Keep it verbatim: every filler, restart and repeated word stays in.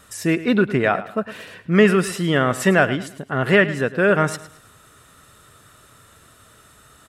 et de théâtre, mais aussi un scénariste, un réalisateur, ainsi